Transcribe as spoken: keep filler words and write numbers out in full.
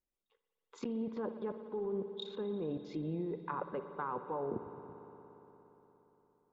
資質一般，雖未至於壓力爆煲